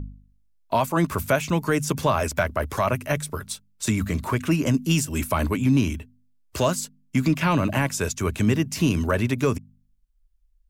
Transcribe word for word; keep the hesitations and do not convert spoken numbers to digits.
Offering professional-grade supplies backed by product experts so you can quickly and easily find what you need. Plus, you can count on access to a committed team ready to go.